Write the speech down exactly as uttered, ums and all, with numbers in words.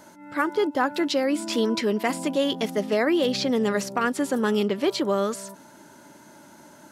prompted Doctor Jerry's team to investigate if the variation in the responses among individuals